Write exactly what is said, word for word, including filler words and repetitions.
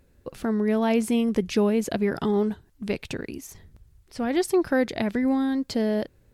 from realizing the joys of your own victories. So I just encourage everyone to